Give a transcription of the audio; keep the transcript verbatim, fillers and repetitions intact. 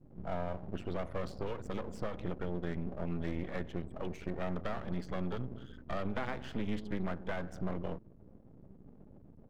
uh, which was our first thought. It's a little circular building on the edge of Old Street Roundabout in East London. Um, that actually used to be my dad's mobile